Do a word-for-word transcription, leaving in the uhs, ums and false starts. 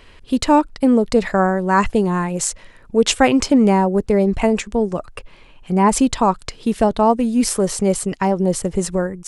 He talked and looked at her laughing eyes, which frightened him now with their impenetrable look, and as he talked he felt all the uselessness and idleness of his words.